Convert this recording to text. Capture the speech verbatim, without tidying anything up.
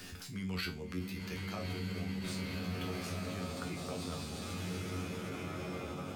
Mi možemo biti tekako ponosni na to što pripadamo.